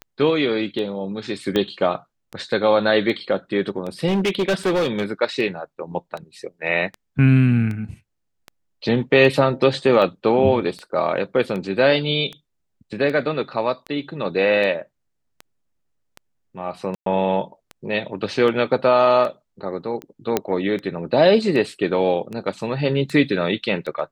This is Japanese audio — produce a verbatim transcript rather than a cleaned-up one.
どういう意見を無視すべきか、従わないべきかっていうところの線引きがすごい難しいなって思ったんですよね。うーん。順平さんとしてはどうですか？やっぱりその時代に、時代がどんどん変わっていくので、まあそのね、お年寄りの方がどう、どうこう言うっていうのも大事ですけど、なんかその辺についての意見とかっ